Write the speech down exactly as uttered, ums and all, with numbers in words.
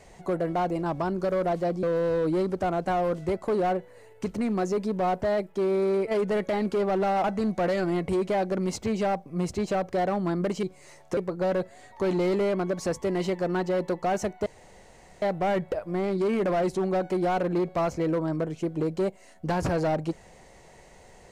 को डंडा देना बंद करो राजा जी। तो यही बताना था। और देखो यार कितनी मज़े की बात है कि इधर टेन के वाला दिन पड़े हुए हैं, ठीक है। अगर मिस्ट्री शॉप मिस्ट्री शॉप कह रहा हूँ मेंबरशिप, तो अगर कोई ले ले मतलब सस्ते नशे करना चाहे तो कर सकते हैं। बट मैं यही एडवाइस दूंगा कि यार एलीट पास ले लो मेंबरशिप लेके दस हज़ार की।